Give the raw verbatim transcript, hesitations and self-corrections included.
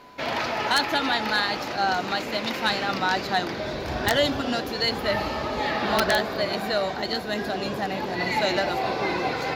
After my match, uh, my semi-final match, I, I don't even know today's the Mother's Day, so I just went on the internet and I saw a lot of people